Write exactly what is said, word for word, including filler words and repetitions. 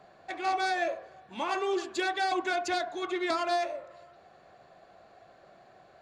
গ্রামে মানুষ জেগে উঠেছে। কুচবিহারে